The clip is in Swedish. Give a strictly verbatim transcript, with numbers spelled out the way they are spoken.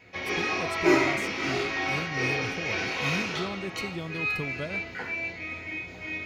Spelet spelas i Ängelholm nionde till tionde oktober.